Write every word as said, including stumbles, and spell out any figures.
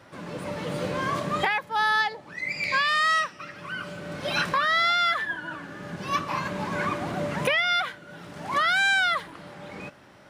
Careful! Ah! Ah! Ah! Ah!